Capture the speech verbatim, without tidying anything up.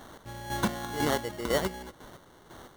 You know the deal.